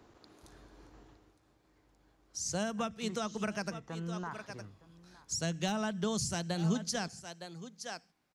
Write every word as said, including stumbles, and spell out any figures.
Sebab itu aku berkata, segala dosa dan hujat dan hujat